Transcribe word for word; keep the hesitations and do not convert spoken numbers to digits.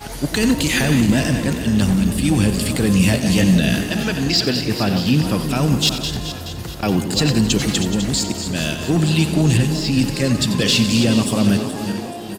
وكانوا كيحاولوا ما امكن انهم ينفيوا هذه الفكره نهائيا. اما بالنسبه للايطاليين فبقاو او قتل بنته حيت هو مسلم، وباللي يكون هذا السيد كان تبع شي ديانه اخرى ما